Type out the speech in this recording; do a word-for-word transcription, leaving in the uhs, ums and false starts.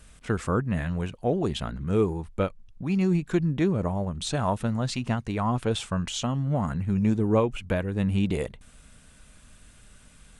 Sir Ferdinand was always on the move, but we knew he couldn't do it all himself unless he got the office from someone who knew the ropes better than he did.